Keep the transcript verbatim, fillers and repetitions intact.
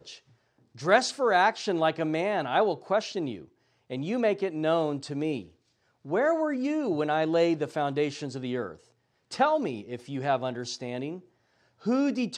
Dress for action like a man. I will question you, and you make it known to me. Where were you when I laid the foundations of the earth? Tell me if you have understanding. Who determined